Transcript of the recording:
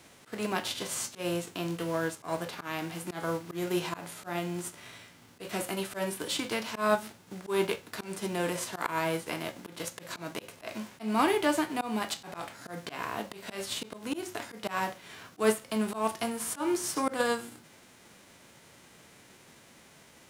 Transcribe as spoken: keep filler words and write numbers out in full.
pretty much just stays indoors all the time, has never really had friends, because any friends that she did have would come to notice her eyes and it would just become a big thing. And Monu doesn't know much about her dad because she believes that her dad was involved in some sort of